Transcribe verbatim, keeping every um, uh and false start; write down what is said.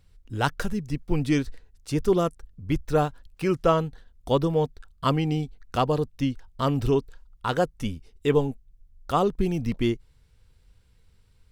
লাক্ষাদ্বীপ দ্বীপপুঞ্জের চেতলাত, বিত্রা, কিলতান, কদমত, আমিনি, কাবারত্তি, আন্দ্রোথ, আগাত্তি এবং কালপেনি দ্বীপে